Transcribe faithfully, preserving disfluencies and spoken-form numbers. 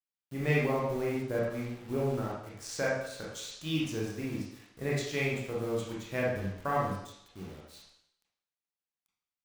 You may well believe that we will not accept such steeds as these in exchange for those which have been promised to us.